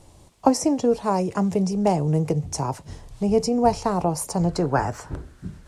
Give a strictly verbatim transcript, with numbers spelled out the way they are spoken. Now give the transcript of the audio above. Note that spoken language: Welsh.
Oes unrhyw rhai am fynd i mewn yn gyntaf, neu ydy'n well aros tan y diwedd?